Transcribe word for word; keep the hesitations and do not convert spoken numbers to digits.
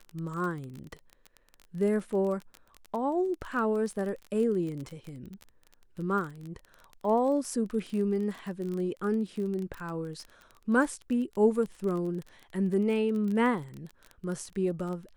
mind. Therefore, all powers that are alien to him, the mind, all superhuman, heavenly, unhuman powers, must be overthrown, and the name man must be above